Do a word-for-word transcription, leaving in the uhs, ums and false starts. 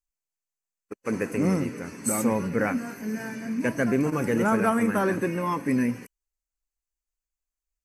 pagdating mo hmm, dito. Dami. Sobra. Katabi mo magaling pala kumain. Ang daming talented ng mga Pinoy.